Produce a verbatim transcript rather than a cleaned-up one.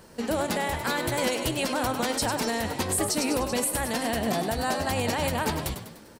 Donde ana inima mă ceamă să ce iubesc tană, la la la la la.